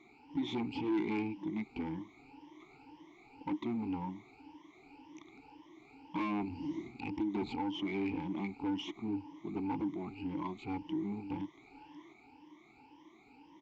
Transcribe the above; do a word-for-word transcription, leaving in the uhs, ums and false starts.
Isang saya ay connector or terminal. Um, I think that's also a, an anchor screw for the motherboard, so I also have to remove that.